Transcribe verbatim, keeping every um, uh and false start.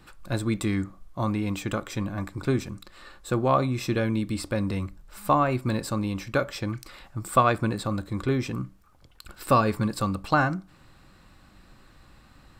as we do on the introduction and conclusion. So while you should only be spending five minutes on the introduction and five minutes on the conclusion, five minutes on the plan,